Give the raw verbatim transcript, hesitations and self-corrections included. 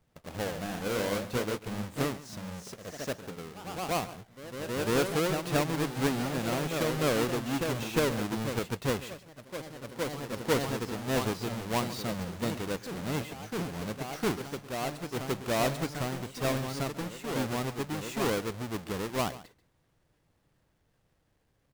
the whole matter, or until they convince and accept the reply. Therefore, tell me the dream, and I shall know that you can show me the interpretation. Of course, of course, of course, Nebuchadnezzar didn't want some invented explanation. He wanted the truth. If the gods were, if the gods were trying to tell him something, he wanted to be sure that he would get it right.